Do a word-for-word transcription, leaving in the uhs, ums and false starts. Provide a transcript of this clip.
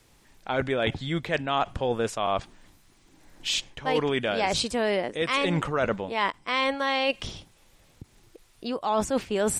I would be like, you cannot pull this off. She totally like, does. Yeah, she totally does. It's and, incredible. Yeah, and like, you also feel